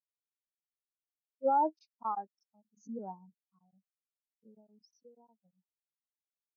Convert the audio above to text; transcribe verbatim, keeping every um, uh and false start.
Large parts of Zealand are below sea level.